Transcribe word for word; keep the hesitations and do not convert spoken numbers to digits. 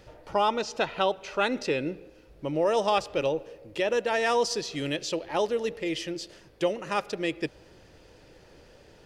promised to help Trenton Memorial Hospital get a dialysis unit so elderly patients don't have to make the